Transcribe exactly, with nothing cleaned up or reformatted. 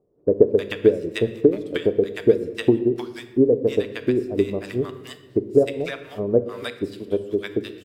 La capacité à les tester, la capacité à les poser et la capacité à les maintenir, c'est clairement un axe de souveraineté.